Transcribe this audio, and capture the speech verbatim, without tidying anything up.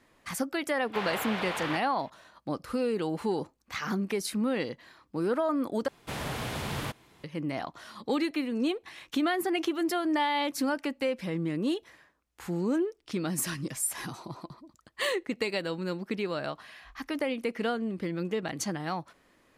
다섯 글자라고 말씀드렸잖아요. 뭐 토요일 오후 다 함께 춤을 뭐 이런 오답 했네요. 오육일육 님 김한선의 기분 좋은 날 중학교 때 별명이 부은 김한선이었어요. 그때가 너무너무 그리워요. 학교 다닐 때 그런 별명들 많잖아요.